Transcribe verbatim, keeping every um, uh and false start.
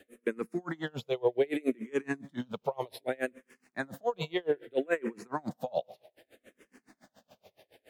In the forty years they were waiting to get into the promised land, and the forty-year delay was their own fault.